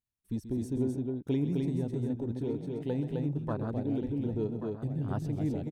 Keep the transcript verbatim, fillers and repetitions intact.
Fees clean ചെയ്യാത്തതിനെക്കുറിച്ച് client പരാതികൾ ലഭിക്കുന്നത് എന്നെ ആശങ്കയിലാക്കി.